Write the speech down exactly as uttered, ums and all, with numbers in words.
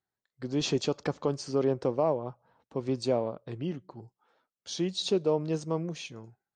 "Gdy się ciotka w końcu zorientowała, powiedziała: Emilku, przyjdźcie do mnie z mamusią."